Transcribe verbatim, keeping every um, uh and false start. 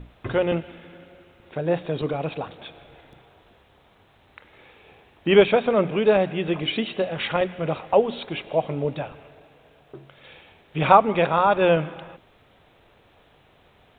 können, verlässt er sogar das Land. Liebe Schwestern und Brüder, diese Geschichte erscheint mir doch ausgesprochen modern. Wir haben gerade